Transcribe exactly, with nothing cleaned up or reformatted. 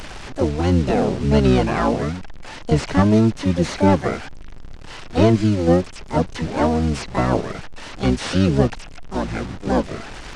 The window many an hour is coming to discover. And he looked up to Ellen's bower, and she looked on her lover.